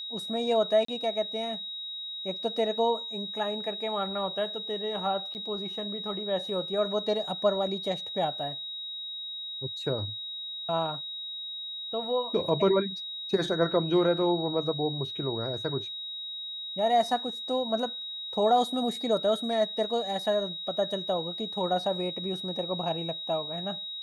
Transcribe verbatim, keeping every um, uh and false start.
उसमें ये होता है कि क्या कहते हैं, एक तो तेरे को इंक्लाइन करके मारना होता है, तो तेरे हाथ की पोजीशन भी थोड़ी वैसी होती है, और वो तेरे अपर वाली चेस्ट पे आता है। अच्छा, हाँ, तो वो तो अपर वाली चेस्ट अगर कमजोर है तो वो मतलब वो मुश्किल होगा, ऐसा कुछ? यार ऐसा कुछ तो मतलब थोड़ा उसमें मुश्किल होता है, उसमें तेरे को ऐसा पता चलता होगा कि थोड़ा सा वेट भी उसमें तेरे को भारी लगता होगा, है ना।